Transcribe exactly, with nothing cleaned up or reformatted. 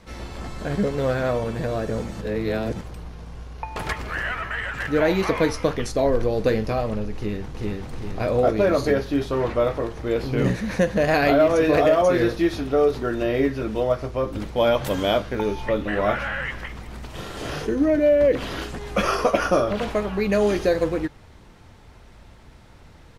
I don't know how in hell I don't. Uh, uh, Dude, I used to play fucking Star Wars all day and time when I was a kid. Kid, kid. I always. I played on P S two so much better for P S two. I, I always, I always just used to throw grenades and blow myself up and fly off the map because it was fun to watch. You're ready. Motherfucker, we know exactly what you're.